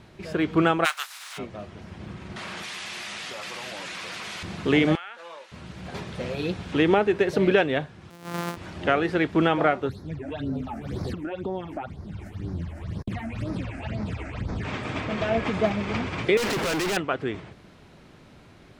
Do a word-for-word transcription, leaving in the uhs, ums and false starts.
seribu enam ratus. lima lima titik sembilan ya. Kali seribu enam ratus. sembilan koma empat. Ini dibandingkan Pak Dwi.